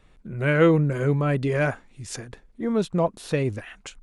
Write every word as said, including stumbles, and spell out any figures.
"No, no, my dear," he said, "you must not say that.